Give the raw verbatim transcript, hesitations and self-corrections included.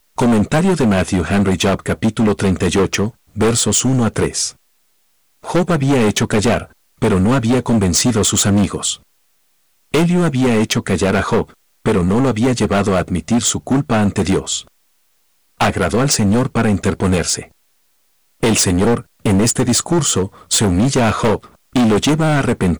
Comentario de Matthew Henry Job capítulo treinta y ocho, versos uno a tres. Job había hecho callar, pero no había convencido a sus amigos. Elio había hecho callar a Job, pero no lo había llevado a admitir su culpa ante Dios. Agradó al Señor para interponerse. El Señor, en este discurso, se humilla a Job, y lo lleva a arrepentirse